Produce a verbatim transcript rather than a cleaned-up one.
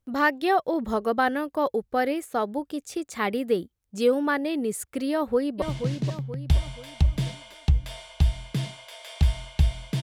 ଭାଗ୍ୟ ଓ ଭଗବାନଙ୍କ ଉପରେ ସବୁକିଛି ଛାଡ଼ିଦେଇ ଯେଉଁମାନେ ନିଷ୍କ୍ରିୟ ହୋଇ